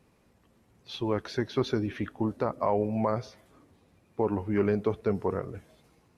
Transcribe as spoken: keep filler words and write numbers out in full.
Su acceso se dificulta aún más por los violentos temporales.